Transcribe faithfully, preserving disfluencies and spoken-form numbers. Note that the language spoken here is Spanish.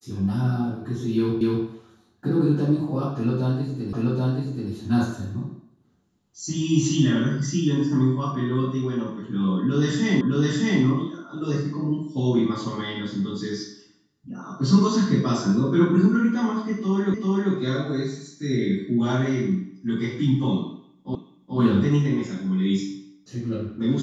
lesionar o qué sé yo. Yo creo que tú también jugabas pelota antes y te, pelota antes y te lesionaste, ¿no? Sí, sí, la verdad es que sí, yo antes también jugaba pelota y bueno, pues lo, lo dejé, ¿no? Ya lo dejé como un hobby más o menos, entonces, ya, pues son cosas que pasan, ¿no? Pero por ejemplo, ahorita más que todo lo, todo lo que hago es este, jugar en lo que es ping pong, o bueno, Ya, tenis de mesa, como le dicen. sí, claro. Me gusta.